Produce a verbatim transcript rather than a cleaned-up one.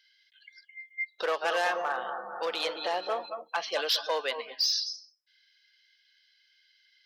Programa orientado hacia los jóvenes.